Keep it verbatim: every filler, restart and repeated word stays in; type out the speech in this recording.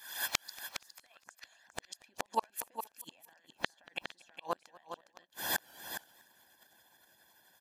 There's people who are forty and are starting to struggle with